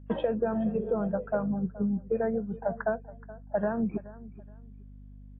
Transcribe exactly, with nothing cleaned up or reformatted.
gice za mugitondo akankubita imipira y'ubutaka arambwira